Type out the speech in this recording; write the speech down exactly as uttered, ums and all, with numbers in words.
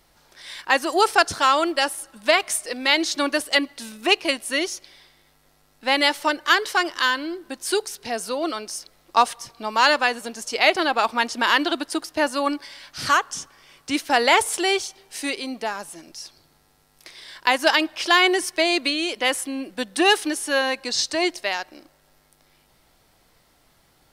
Also Urvertrauen, das wächst im Menschen und das entwickelt sich, wenn er von Anfang an Bezugspersonen, und oft normalerweise sind es die Eltern, aber auch manchmal andere Bezugspersonen, hat, die verlässlich für ihn da sind. Also ein kleines Baby, dessen Bedürfnisse gestillt werden.